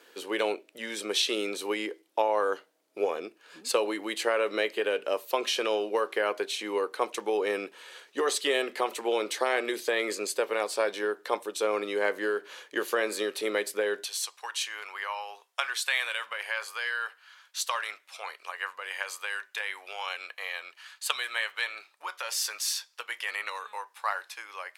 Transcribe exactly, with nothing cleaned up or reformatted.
because we don't use machines. We are one. Mm-hmm. So we, we try to make it a, a functional workout that you are comfortable in your skin, comfortable in trying new things and stepping outside your comfort zone, and you have your, your friends and your teammates there to support you, and we all understand that everybody has their starting point. Like, everybody has their day one, and somebody may have been with us since the beginning or, or prior to, like